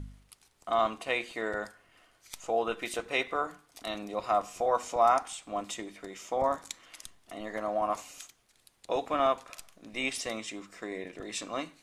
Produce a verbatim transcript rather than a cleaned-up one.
um, take your folded piece of paper, and you'll have four flaps, one, two, three, four, and you're going to want to f open up these things you've created recently.